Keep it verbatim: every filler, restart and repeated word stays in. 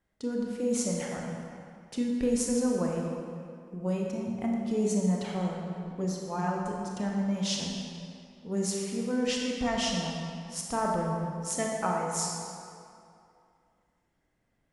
stood facing her, two paces away, waiting and gazing at her with wild determination, with feverishly passionate, stubborn, set eyes.